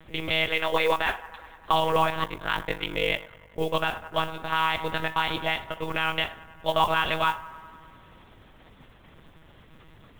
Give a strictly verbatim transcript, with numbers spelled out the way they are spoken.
ซีเมเลยนะเว้ยว่าแบบเอาร้อยห้าสิบห้าเซนติเมตรกูก็แบบวันสุดท้ายกูจะไม่ไปอีกแล้วประตูน้ำเนี่ยกูบอกลาเลยว่า